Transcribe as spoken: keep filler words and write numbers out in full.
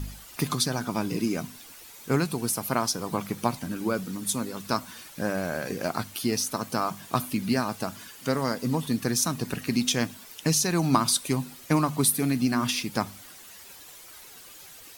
che cos'è la cavalleria. E ho letto questa frase da qualche parte nel web, non so in realtà eh, a chi è stata affibbiata, però è molto interessante perché dice: essere un maschio è una questione di nascita.